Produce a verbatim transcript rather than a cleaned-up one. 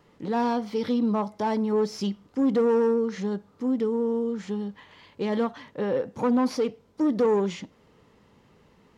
La very mortagno si poudoge, poudoge. Et alors, euh, prononcer poudoge.